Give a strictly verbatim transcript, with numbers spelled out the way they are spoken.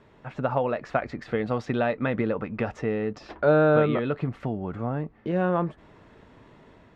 After the whole X Factor experience, obviously like maybe a little bit gutted, um, but you're looking forward, right? Yeah, I'm.